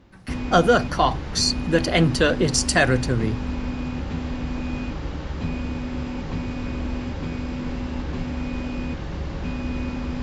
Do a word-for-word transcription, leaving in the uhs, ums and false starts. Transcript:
Other cocks that enter its territory.